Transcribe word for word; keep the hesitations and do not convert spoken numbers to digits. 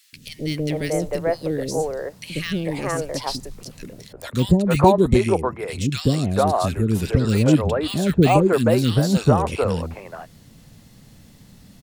And then, and then the rest of the orders, the handler has to speak to them. They're called the Beagle Brigade. Each dog is considered a special agent. Arthur Bateman is also a canine.